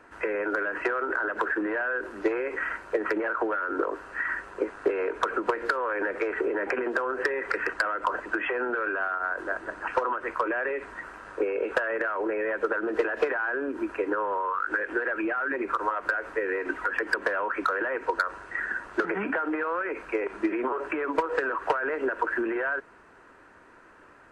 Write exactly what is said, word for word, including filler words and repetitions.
eh, en relación a la posibilidad de enseñar jugando. Este, por supuesto, en aquel, en aquel entonces que se estaba constituyendo la, la, las formas escolares, eh, esta era una idea totalmente lateral y que no, no, no era viable ni formaba parte del proyecto pedagógico de la época. Lo que sí cambió es que vivimos tiempos en los cuales la posibilidad